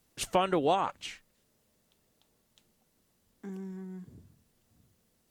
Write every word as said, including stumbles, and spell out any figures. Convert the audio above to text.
It's fun to watch. Mm.